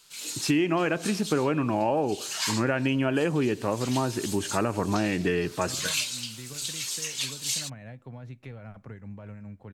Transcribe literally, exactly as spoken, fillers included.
Sí, no, era triste, pero bueno, no, uno era niño Alejo y de todas formas buscaba la forma de, de pasar. Bueno, digo triste, digo triste en la manera de cómo así que van a prohibir un balón en un colegio.